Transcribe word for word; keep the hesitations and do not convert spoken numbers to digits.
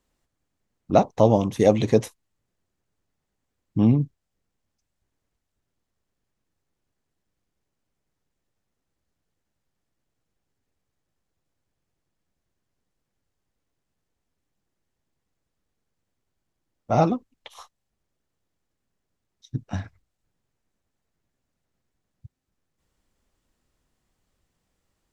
لا طبعا في قبل كده. مم. لا لا.